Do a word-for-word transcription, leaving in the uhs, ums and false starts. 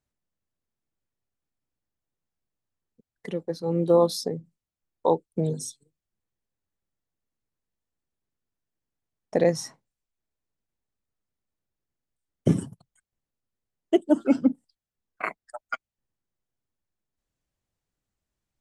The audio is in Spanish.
Creo que son doce o quince. Trece.